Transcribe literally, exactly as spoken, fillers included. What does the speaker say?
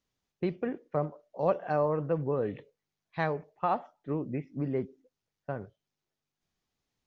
People from all over the world have passed through this village, son.